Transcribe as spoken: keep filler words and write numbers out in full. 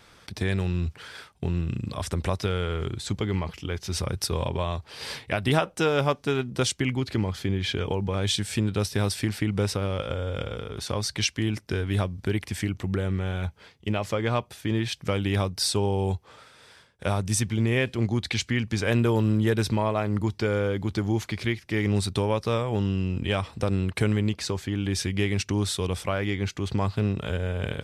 Kapitän und, und auf der Platte super gemacht letzte Zeit. So. Aber ja, die hat, äh, hat äh, das Spiel gut gemacht, finde ich. Äh, Alba. Ich finde, dass die hat viel, viel besser äh, so ausgespielt. Äh, wir haben richtig viele Probleme in Abwehr gehabt, finde ich, weil die hat so ja, diszipliniert und gut gespielt bis Ende und jedes Mal einen guten gute Wurf gekriegt gegen unsere Torwarte und ja, dann können wir nicht so viel diese Gegenstoß oder freie Gegenstoß machen. Äh,